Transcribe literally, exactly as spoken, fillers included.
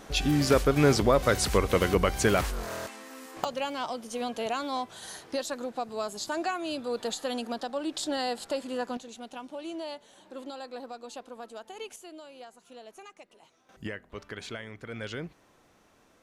i zapewne złapać sportowego bakcyla. Od rana, od dziewiątej rano pierwsza grupa była ze sztangami, był też trening metaboliczny, w tej chwili zakończyliśmy trampoliny, równolegle chyba Gosia prowadziła T R X-y, no i ja za chwilę lecę na ketle. Jak podkreślają trenerzy,